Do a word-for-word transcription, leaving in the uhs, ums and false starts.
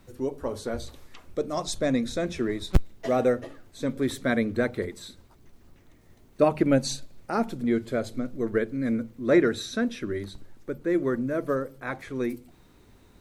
through a process, but not spanning centuries, rather simply spanning decades. Documents after the New Testament were written in later centuries, but they were never actually